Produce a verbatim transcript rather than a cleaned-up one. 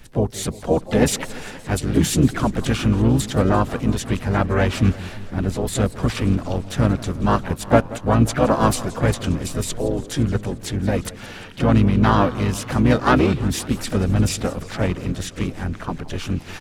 Sports Support Desk has loosened competition rules to allow for industry collaboration and is also pushing alternative markets. But one's got to ask the question, is this all too little too late? Joining me now is Kamil Ali, who speaks for the Minister of Trade, Industry and Competition.